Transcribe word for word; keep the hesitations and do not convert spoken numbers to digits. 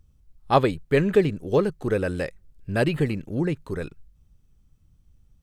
அவை பெண்களின் ஓலக்குரல் அல்ல, நரிகளின் ஊளைக்குரல்.